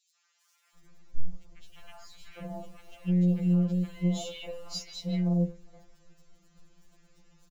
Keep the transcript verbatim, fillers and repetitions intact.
Счастье.